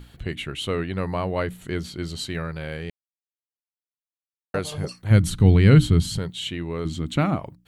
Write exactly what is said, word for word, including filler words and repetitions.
picture. So, you know, my wife is, is a C R N A. Has had scoliosis since she was a child.